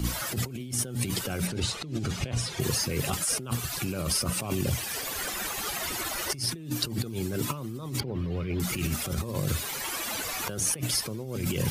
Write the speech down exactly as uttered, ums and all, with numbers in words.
Polisen fick därför stor press på sig att snabbt lösa fallet. Till slut tog de in en annan tonåring till förhör. Den sextonårige